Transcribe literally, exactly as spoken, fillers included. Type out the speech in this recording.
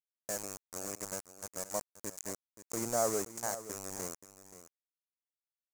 and the ligament like a muscle tissue, but you're not really taxing your knee.